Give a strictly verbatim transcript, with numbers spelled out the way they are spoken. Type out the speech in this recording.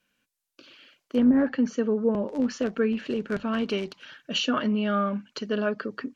The American Civil War also briefly provided a shot in the arm to the local